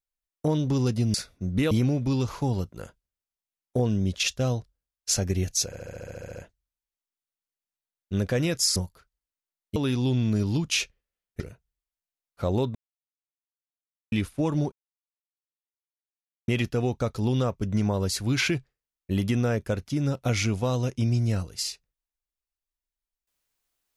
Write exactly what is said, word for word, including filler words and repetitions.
Он был один бел, ему было холодно. Он мечтал согреться. Наконец, сок. Белый лунный луч, холодный, форму. В мере того, как луна поднималась выше, ледяная картина оживала и менялась.